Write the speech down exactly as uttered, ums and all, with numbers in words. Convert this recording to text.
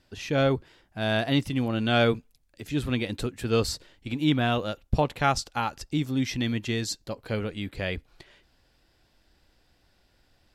the show, uh, anything you want to know. If you just want to get in touch with us, you can email at podcast at evolution images dot co dot uk.